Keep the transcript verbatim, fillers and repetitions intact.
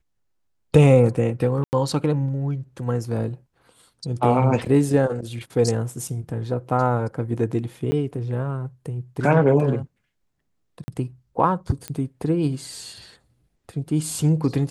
Tem, tem, tem um irmão, só que ele é muito mais velho. Ele tem Ah, treze anos de diferença, assim, então ele já tá com a vida dele feita, já tem caramba. trinta, trinta e quatro, trinta e três, trinta e cinco,